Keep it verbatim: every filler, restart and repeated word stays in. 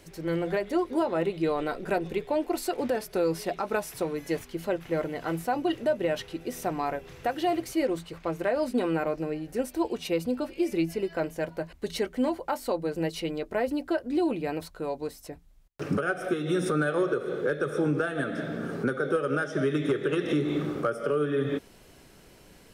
Наградил глава региона. Гран-при конкурса удостоился образцовый детский фольклорный ансамбль «Добряшки» из Самары. Также Алексей Русских поздравил с Днем народного единства участников и зрителей концерта, подчеркнув особое значение праздника для Ульяновской области. Братское единство народов – это фундамент, на котором наши великие предки построили